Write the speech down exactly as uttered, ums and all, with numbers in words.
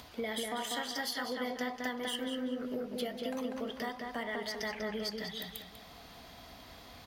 Les forces de seguretat també són un objectiu important per als terroristes.